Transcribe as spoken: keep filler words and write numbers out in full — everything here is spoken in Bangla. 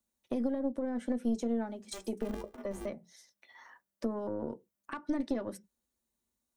এগুলোর উপরে আসলে ফিউচারের অনেক কিছু ডিপেন্ড করতেছে। তো আপনার কি অবস্থা?